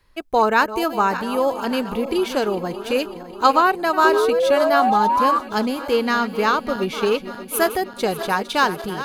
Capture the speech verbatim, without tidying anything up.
પૌરાત્યવાદીઓ અને બ્રિટિશરો વચ્ચે અવારનવાર શિક્ષણના માધ્યમ અને તેના વ્યાપ વિશે સતત ચર્ચા ચાલતી.